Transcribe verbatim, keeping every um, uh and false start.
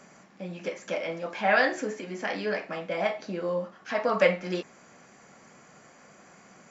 and you get scared, and your parents who sit beside you like my dad, he will hyperventilate